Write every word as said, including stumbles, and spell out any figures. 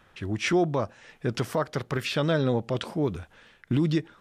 Учеба – это фактор профессионального подхода. Люди